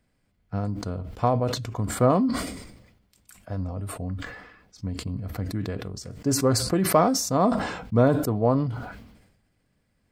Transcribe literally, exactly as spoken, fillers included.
and the power button to confirm. And now the phone is making a factory data reset. This works pretty fast, huh? But the one